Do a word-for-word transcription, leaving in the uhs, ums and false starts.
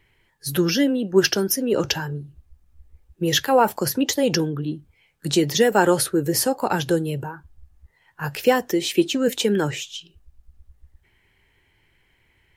z dużymi, błyszczącymi oczami. Mieszkała w kosmicznej dżungli, gdzie drzewa rosły wysoko aż do nieba, a kwiaty świeciły w ciemności.